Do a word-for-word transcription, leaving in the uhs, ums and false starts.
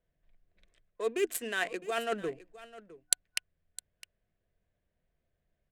Obi tsena egua no do.